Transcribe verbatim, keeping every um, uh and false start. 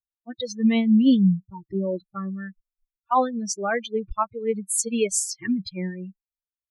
What does the man mean? Thought the old farmer, calling this largely populated city a cemetery.